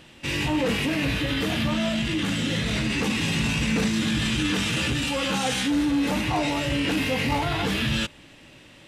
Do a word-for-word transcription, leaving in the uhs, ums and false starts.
What I do, I'm always a